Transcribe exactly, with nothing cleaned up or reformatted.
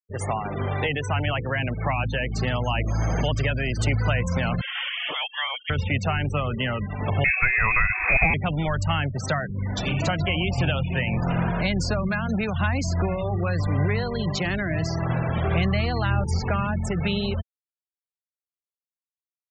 They assigned me like a random project, you know, like pull together these two plates, you know. First few times, though, you know, the whole a couple more times to start start to get used to those things. And so Mountain View High School was really generous, and they allowed Scott to be